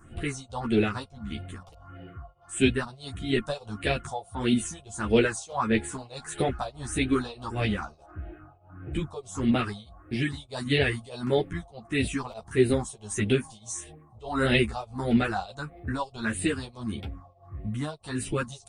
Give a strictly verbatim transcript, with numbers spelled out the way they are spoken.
président de la République. Ce dernier, qui est père de quatre enfants issus de sa relation avec son ex-compagne Ségolène Royal, tout comme son mari, Julie Gaillet, a également pu compter sur la présence de ses deux fils, dont l'un est gravement malade, lors de la cérémonie. Bien qu'elle soit discrète,